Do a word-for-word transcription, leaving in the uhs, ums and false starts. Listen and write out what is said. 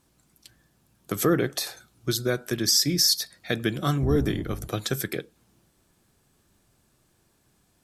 The verdict was that the deceased had been unworthy of the pontificate.